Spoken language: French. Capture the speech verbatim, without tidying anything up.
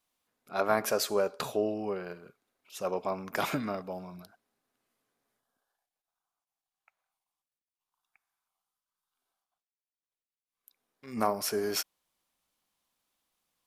Avant que ça soit trop, euh, ça va prendre quand même un bon moment. Non, c'est